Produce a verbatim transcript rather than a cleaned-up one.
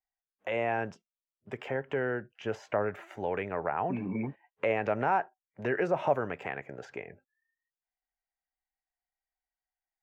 and the character just started floating around. Mm-hmm. And I'm not... There is a hover mechanic in this game.